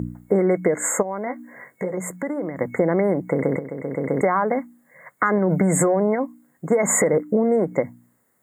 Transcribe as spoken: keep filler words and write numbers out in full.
e le persone, per esprimere pienamente il potenziale, hanno bisogno di essere unite